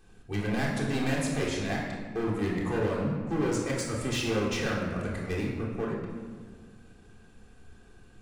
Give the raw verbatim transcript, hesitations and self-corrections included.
We've enacted the Emancipation Act. Ulrich Nicolin, who was ex officio chairman of the committee, reported.